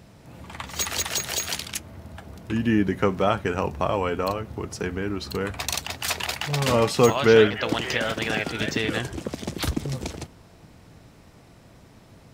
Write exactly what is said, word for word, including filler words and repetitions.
You need to come back and help Highway, dog. Would say mid was square. Oh, suck oh, mid. I get the one kill, I think I got two K two now.